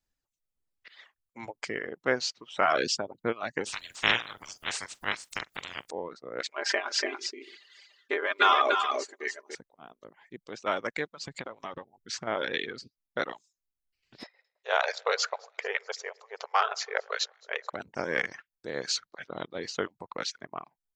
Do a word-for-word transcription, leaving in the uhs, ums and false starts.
Como que, pues, tú sabes, a las personas que se pues, eso me decían así, que venado, que no sé qué, que no sé cuándo. Y pues la verdad que pensé que era una broma pesada de ellos, pero ya después como que investigué un poquito más y ya pues me di cuenta de, de eso, pues la verdad y estoy un poco desanimado.